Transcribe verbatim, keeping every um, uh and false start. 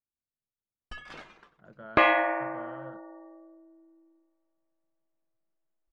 Acá, acá.